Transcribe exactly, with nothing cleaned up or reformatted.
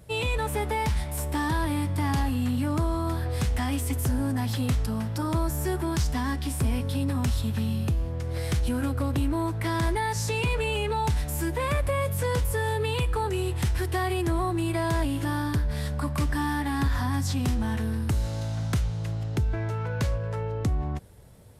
に乗せて伝えたいよ。大切な人と過ごした奇跡の日々、喜びも悲しみも全て包み込み、二人の未来がここから始まる。